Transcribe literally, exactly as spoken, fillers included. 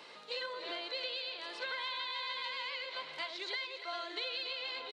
You may be as brave as you make believe.